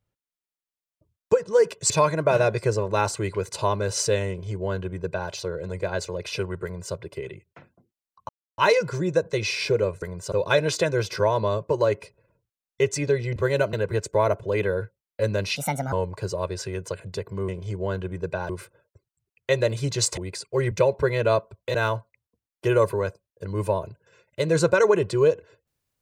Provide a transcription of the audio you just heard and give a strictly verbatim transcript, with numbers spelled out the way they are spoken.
But, like, talking about that because of last week with Thomas saying he wanted to be the Bachelor, and the guys are like, should we bring this up to Katie? I agree that they should have bring this up. So I understand there's drama, but, like, it's either you bring it up and it gets brought up later, and then she sends him home because obviously it's like a dick move. He wanted to be the Bachelor, and then he just takes weeks, or you don't bring it up and now get it over with and move on. And there's a better way to do it.